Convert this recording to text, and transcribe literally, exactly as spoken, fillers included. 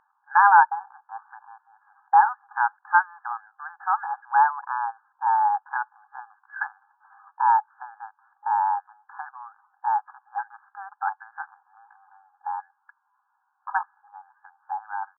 Our emphasis with this spell cast comes on recon as well as uh, casting Haze Truth, uh, so that uh, the tables uh, could be understood by both of the newbies um, questioning, should we say, um,